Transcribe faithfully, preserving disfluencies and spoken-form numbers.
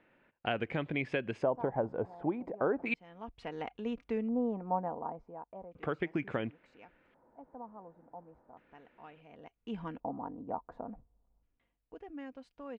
Uh, the company said the seltzer has a sweet, earthy, lapselle liittyy niin monenlaisia perfectly crunchy, että mä halusin omistaa tälle aiheelle ihan oman jakson. Kuten mä jo tuossa